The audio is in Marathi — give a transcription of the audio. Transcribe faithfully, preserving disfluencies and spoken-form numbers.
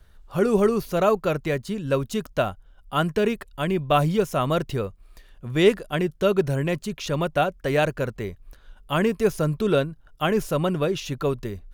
हळूहळू सरावकर्त्याची लवचिकता, आंतरिक आणि बाह्य सामर्थ्य, वेग आणि तग धरण्याची क्षमता तयार करते आणि ते संतुलन आणि समन्वय शिकवते.